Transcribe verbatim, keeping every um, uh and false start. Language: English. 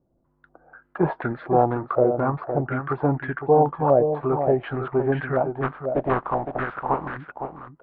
Distance learning programs can be presented worldwide to locations with interactive video conference equipment.